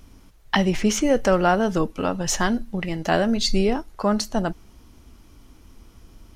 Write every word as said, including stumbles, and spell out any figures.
Edifici de teulada doble vessant orientada a migdia, consta de